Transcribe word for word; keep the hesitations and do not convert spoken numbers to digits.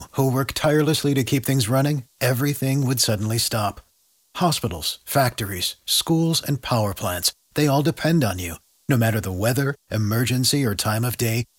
who work tirelessly to keep things running, everything would suddenly stop. Hospitals, factories, schools, and power plants, they all depend on you. No matter the weather, emergency, or time of day,